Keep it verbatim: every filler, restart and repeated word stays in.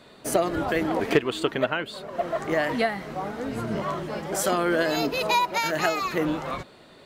Saw them bring... The kid was stuck in the house? Yeah. Yeah. Saw um, her helping